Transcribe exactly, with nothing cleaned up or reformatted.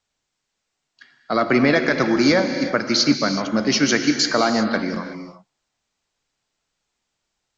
A la primera categoria hi participen els mateixos equips que l'any anterior.